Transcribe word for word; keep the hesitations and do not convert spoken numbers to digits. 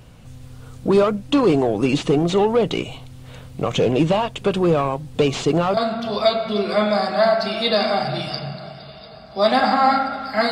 We are doing all these things already. Not only that, but we are basing our...